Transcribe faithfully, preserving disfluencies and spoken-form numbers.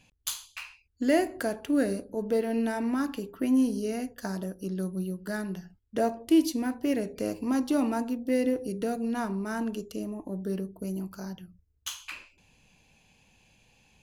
Lake Katwe obedo nam ma kikwinyo iye kado i lobo Uganda. Dok tic ma pire tek ma jo ma gibedo i dog nam man gitimo obedo kwinyo kado.